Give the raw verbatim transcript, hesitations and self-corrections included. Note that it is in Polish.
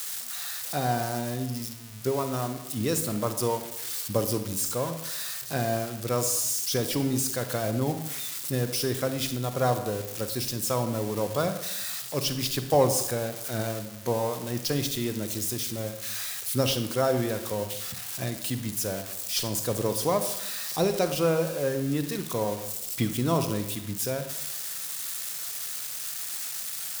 Była nam i jest nam bardzo, bardzo blisko. Wraz z przyjaciółmi z K K N-u przejechaliśmy naprawdę praktycznie całą Europę. Oczywiście Polskę, bo najczęściej jednak jesteśmy w naszym kraju jako kibice Śląska Wrocław, ale także nie tylko piłki nożnej kibice.